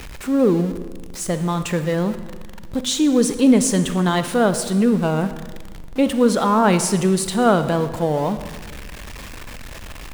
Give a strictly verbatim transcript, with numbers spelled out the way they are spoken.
"True," said Montraville, "but she was innocent when I first knew her. It was I seduced her, Belcour."